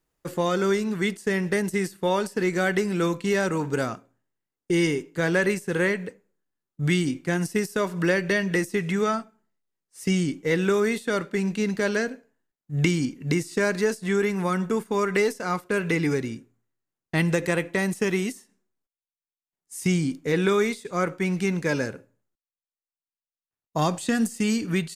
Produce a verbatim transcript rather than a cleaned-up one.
The following which sentence is false regarding Lokia rubra? A. Color is red. B. Consists of blood and decidua. C. Yellowish or pink in color. D. Discharges during one to four days after delivery. And the correct answer is C. Yellowish or pink in color. Option C, which